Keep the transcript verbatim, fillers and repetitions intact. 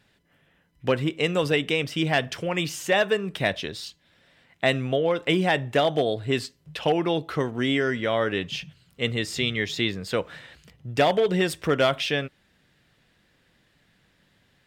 But he in those eight games, he had twenty-seven catches and more. He had double his total career yardage in his senior season. So doubled his production.